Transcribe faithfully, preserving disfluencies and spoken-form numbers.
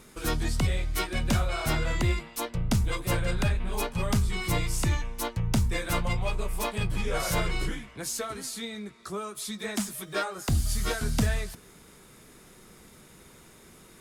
But a bitch can't get a dollar out of me. No Cadillac, no perms, you can't see that I'm a motherfucking P I P. Now shawty, she in the club, she dancing for dollars. She got a thing.